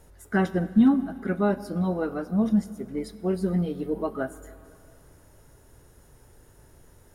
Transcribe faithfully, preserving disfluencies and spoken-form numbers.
С каждым днем открываются новые возможности для использования его богатств.